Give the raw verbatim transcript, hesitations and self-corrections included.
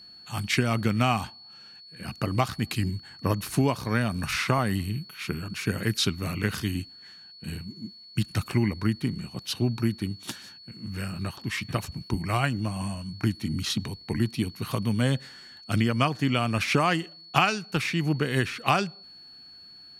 אנשי ההגנה, הפלמחניקים, רדפו אחרי אנשי, כשאנשי האצ"ל והלח"י התנכלו לבריטים, רצחו בריטים, ואנחנו שיתפנו פעולה עם הבריטים מסיבות פוליטיות וכדומה. אני אמרתי לאנשי, אל תשיבו באש, אל